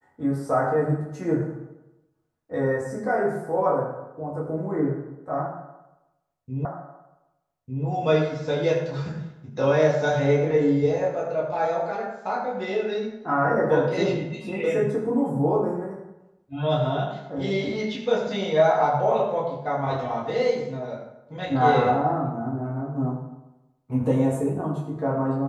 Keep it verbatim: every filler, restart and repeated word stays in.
e o saque é repetido. É, se cair fora, conta como erro, tá? Não, mas isso aí é tudo. Então essa regra aí é para atrapalhar o cara que saca mesmo, hein? Ah, é, cara, tinha, tinha que ser tipo no vôlei, né? Uhum. É. E, e tipo assim, a, a bola pode quicar mais de uma vez? Né? Como é que não, é? Não, não, não, não. Não tem essa aí não, de quicar mais de uma